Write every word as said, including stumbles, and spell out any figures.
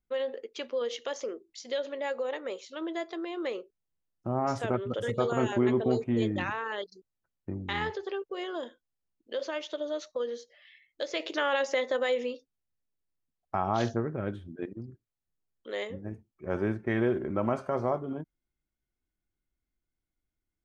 Tipo, tipo assim, se Deus me der agora, amém. Se não me der também, amém. Ah, você tá, Sabe? Não tô você tá naquela, tranquilo naquela com que. ansiedade. Ah, eu Entendi. tô tranquila. Deus sabe de todas as coisas. Eu sei que na hora certa vai vir, Ah, isso é verdade. Daí, né? né? Às vezes querer, ainda mais casado, né?